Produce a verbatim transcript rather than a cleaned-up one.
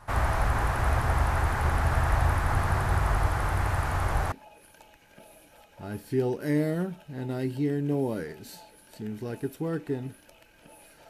I feel air and I hear noise. Seems like it's working.